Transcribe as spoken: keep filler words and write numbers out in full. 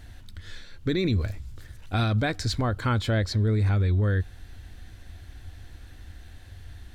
But anyway, uh, back to smart contracts and really how they work.